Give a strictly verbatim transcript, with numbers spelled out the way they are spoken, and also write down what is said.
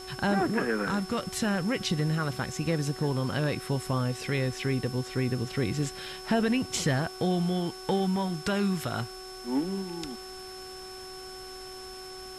Um, okay, well, I've got uh, Richard in Halifax. He gave us a call on oh eight four five, three oh three, three three three three. He says, Herbanica or, Mol- or Moldova? Ooh.